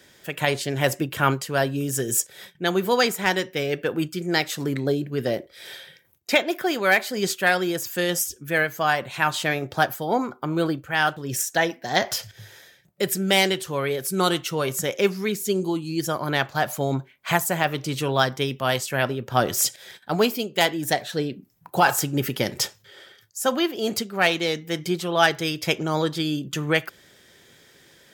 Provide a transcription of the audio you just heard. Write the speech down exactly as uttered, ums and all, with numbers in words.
notification has become to our users. Now, we've always had it there, but we didn't actually lead with it. Technically, we're actually Australia's first verified house sharing platform. I'm really proudly state that. It's mandatory. It's not a choice. So every single user on our platform has to have a digital I D by Australia Post. And we think that is actually quite significant. So we've integrated the digital I D technology directly